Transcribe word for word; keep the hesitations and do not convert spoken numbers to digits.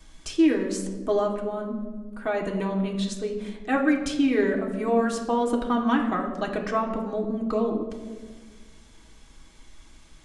Tears, beloved one, cried the gnome anxiously. Every tear of yours falls upon my heart like a drop of molten gold.